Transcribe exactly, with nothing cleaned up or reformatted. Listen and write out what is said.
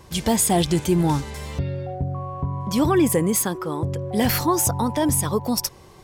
du passage de témoin. Durant les années cinquante, la France entame sa reconstruction.